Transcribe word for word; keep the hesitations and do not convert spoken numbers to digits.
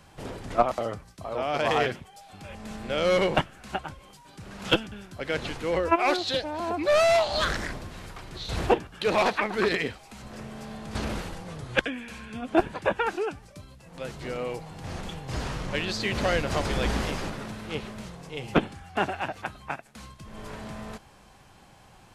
Uh-oh. I survive. No! I got your door. Oh shit! No! Get off of me! Let go. I just see you trying to help me like eh, eh, eh.